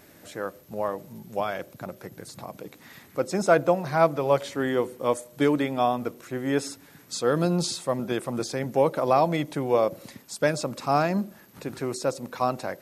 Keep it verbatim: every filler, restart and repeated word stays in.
Share more why I kind of picked this topic. But since I don't have the luxury of, of building on the previous sermons from the from the same book, allow me to uh, spend some time to, to set some context.